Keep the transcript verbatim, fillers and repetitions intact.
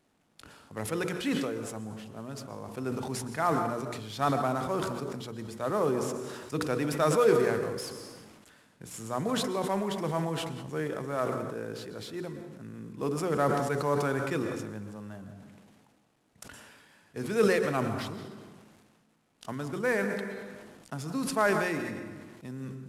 Aber viele Geprito ist es amusch. Viele in der Chusen Kalb, wenn er sagt, ich schaue bei einer Heuchem, sagt er nicht, die bist da raus, sagt er, die bist da so wie er raus. Es ist amuschel auf amuschel auf amuschel. Also er mit Shira Shirem, und Lode so, er hat das Ekort eure Kill, also wenn sie so nennen. Jetzt wieder lebt man amuschel. Aber man ist gelernt, also du zwei Wege. In